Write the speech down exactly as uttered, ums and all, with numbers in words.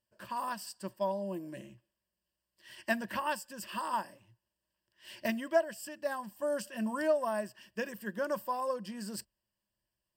cost to following me. And the cost is high. And you better sit down first and realize that if you're going to follow Jesus,